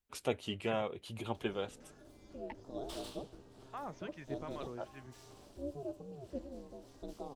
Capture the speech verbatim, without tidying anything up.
Stan qui, grimpe, qui grimpe l'Everest. Ah, c'est vrai qu'il était pas mal, ouais, je l'ai vu.